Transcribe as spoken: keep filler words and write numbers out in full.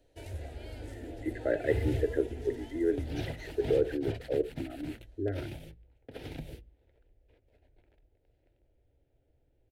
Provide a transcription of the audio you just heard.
Die drei Eichenblätter symbolisieren die mythische Bedeutung des Ortsnamens Lahn.